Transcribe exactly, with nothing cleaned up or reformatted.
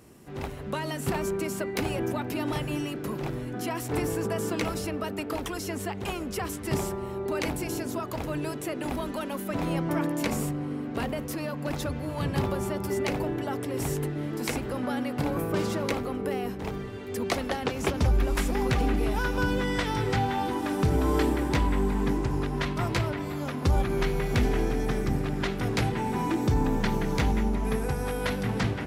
Balance has disappeared, wapi amani lipo? Justice is the solution, but the conclusions are injustice. Politicians wako polluted, uongo wanafanyia practice. Baada tu ya kuchagua namba zetu zinaekwa blacklist. Tusigombane kuwafresha wagombea, tupendane hizo ndo blocks za kulingea.